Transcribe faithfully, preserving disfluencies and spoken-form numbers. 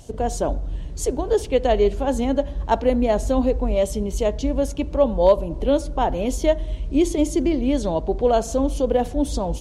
Educação. Segundo a Secretaria de Fazenda, a premiação reconhece iniciativas que promovem transparência e sensibilizam a população sobre a função